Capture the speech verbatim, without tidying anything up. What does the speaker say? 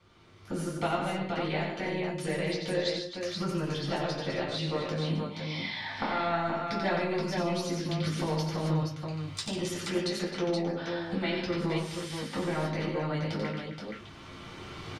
забавен, приятен, зареждащ, възнаграждаващ период в живота ми. А, тогава имам възможности да ги доволствам и да се включа като ментор в програмата Ego Mentor.